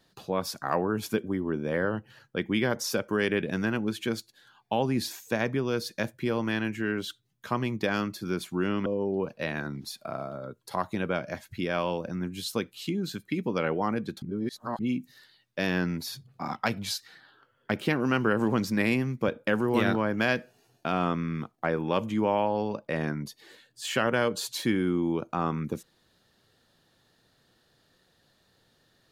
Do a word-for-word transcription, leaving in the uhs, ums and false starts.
plus hours that we were there. Like we got separated, and then it was just all these fabulous F P L managers coming down to this room and uh, talking about F P L, and they're just like queues of people that I wanted to meet. And uh, I just, I can't remember everyone's name, but everyone yeah. who I met, um, I loved you all. And shout outs to um, the